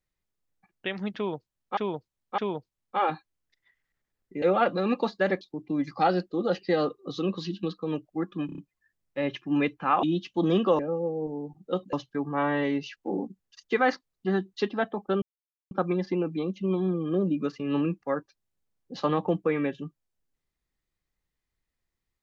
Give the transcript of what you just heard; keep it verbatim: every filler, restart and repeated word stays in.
Tem muito, muito, muito. Ah, eu, eu me considero que, tipo, de quase tudo, acho que a- os únicos ritmos que eu não curto é, tipo, metal e, tipo, nem gosto. Eu, eu gosto, mas, tipo, se tiver, se eu tiver tocando também, assim, no ambiente, não, não ligo, assim, não me importa. Eu só não acompanho mesmo.